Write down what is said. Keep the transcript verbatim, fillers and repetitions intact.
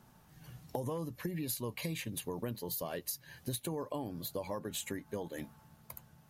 Although the previous locations were rental sites, the store owns the Harvard Street building.